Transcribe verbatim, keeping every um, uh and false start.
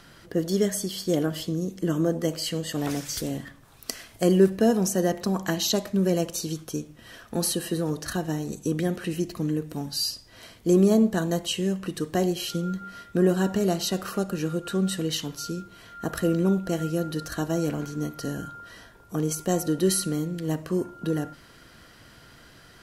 peuvent diversifier à l'infini leur mode d'action sur la matière. Elles le peuvent en s'adaptant à chaque nouvelle activité, en se faisant au travail et bien plus vite qu'on ne le pense. Les miennes, par nature, plutôt pâles et fines, me le rappellent à chaque fois que je retourne sur les chantiers après une longue période de travail à l'ordinateur. En l'espace de deux semaines, la peau de la